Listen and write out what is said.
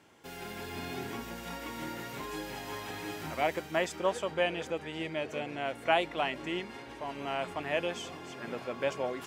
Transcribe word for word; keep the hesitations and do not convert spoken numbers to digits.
Waar ik het meest trots op ben is dat we hier met een uh, vrij klein team van, uh, van herders, en dat we best wel iets